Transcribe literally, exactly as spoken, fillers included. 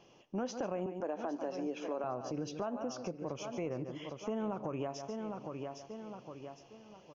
No és terreny per a fantasies florals i les plantes que prosperen tenen la coriàcia.